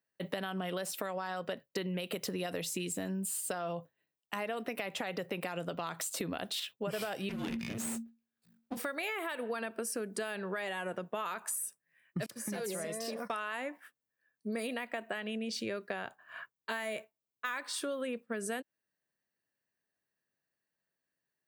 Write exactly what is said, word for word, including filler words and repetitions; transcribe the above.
had been on my list for a while, but didn't make it to the other seasons. So I don't think I tried to think out of the box too much. What about you, Lucas? Well, for me, I had one episode done right out of the box. Episode sixty-five, Mei Nakatani Nishioka. I actually present